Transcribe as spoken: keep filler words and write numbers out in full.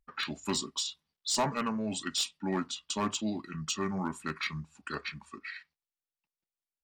actual physics. Some animals exploit total internal reflection for catching fish.